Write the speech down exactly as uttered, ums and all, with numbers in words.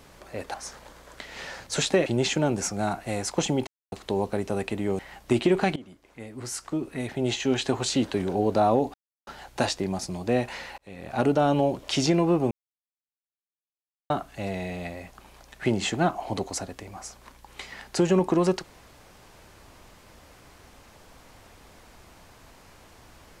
得た数。そしてフィニッシュなんですが、えー、少し見ていただくとお分かりいただけるように、できる限り、えー、薄く、えー、フィニッシュをしてほしいというオーダーを出していますので、えー、アルダーの生地の部分が、えー、フィニッシュが施されています。通常のクローゼット